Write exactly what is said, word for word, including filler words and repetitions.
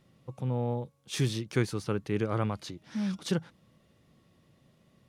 この習字教室をされている荒町、はい、こちら